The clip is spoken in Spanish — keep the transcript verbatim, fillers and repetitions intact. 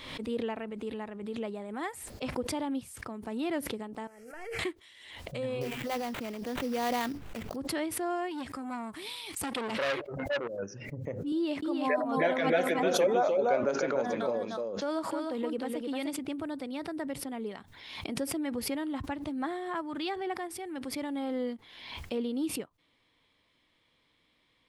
repetirla, repetirla, repetirla y además escuchar a mis compañeros que cantaban mal eh, la canción. Entonces yo ahora escucho eso y es como sáquenla. Sí, es como, como ¿Cantaste tú sola o cantaste como con todos? No, todos juntos. Lo que pasa es que yo en ese tiempo no tenía tanta personalidad. Entonces me pusieron las partes más aburridas de la canción, me pusieron el, el inicio.